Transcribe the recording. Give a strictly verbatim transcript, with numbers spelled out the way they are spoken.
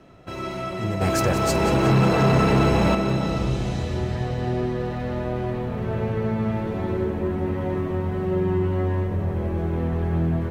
in the next episode.